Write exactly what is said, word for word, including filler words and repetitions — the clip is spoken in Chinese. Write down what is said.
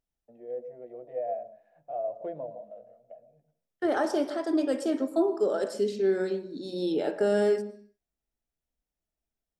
感觉这个有点呃灰蒙蒙的那种感觉。对，而且它的那个建筑风格其实也跟